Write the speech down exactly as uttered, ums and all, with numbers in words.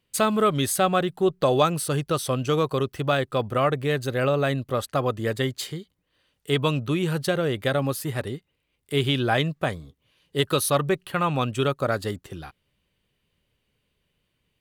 ଆସାମର ମିସାମାରିକୁ ତୱାଙ୍ଗ ସହିତ ସଂଯୋଗ କରୁଥିବା ଏକ ବ୍ରଡଗେଜ୍ ରେଳ ଲାଇନ ପ୍ରସ୍ତାବ ଦିଆଯାଇଛି ଏବଂ ଦୁଇ ହଜାର ଏଗାର ମସିହାରେ ଏହି ଲାଇନ ପାଇଁ ଏକ ସର୍ବେକ୍ଷଣ ମଞ୍ଜୁର କରାଯାଇଥିଲା ।